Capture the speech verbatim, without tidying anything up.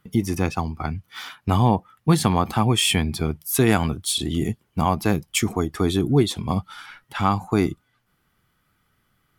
一直在上班，然后为什么他会选择这样的职业，然后再去回推是为什么他会